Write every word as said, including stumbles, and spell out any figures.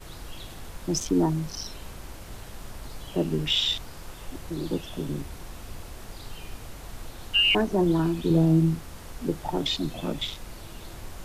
En silence, ta bouche est retrouvée. Pas à l'un de l'homme, de proche en proche.